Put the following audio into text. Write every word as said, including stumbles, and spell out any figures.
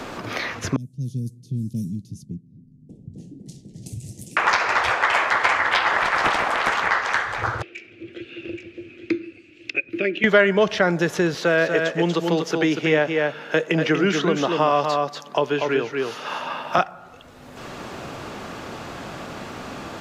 It's my pleasure to invite you to speak. Thank you very much, and it is uh, it's, uh, it's wonderful, wonderful to be to here, be here uh, in, uh, Jerusalem, in Jerusalem, the heart, the heart of Israel. Of Israel. Uh,